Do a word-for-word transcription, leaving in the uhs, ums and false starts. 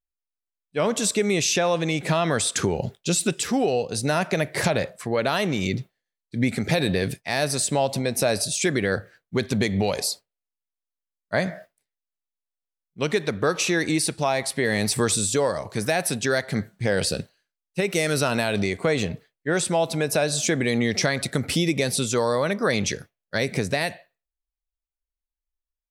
Don't just give me a shell of an e-commerce tool. Just the tool is not going to cut it for what I need to be competitive as a small to mid-sized distributor with the big boys, right? Look at the Berkshire eSupply experience versus Zoro, because that's a direct comparison. Take Amazon out of the equation. You're a small to mid-sized distributor and you're trying to compete against a Zoro and a Grainger, right? Because that